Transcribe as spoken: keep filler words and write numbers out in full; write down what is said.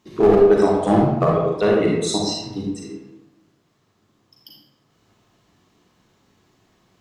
pour représentants par leur taille et leur sensibilité.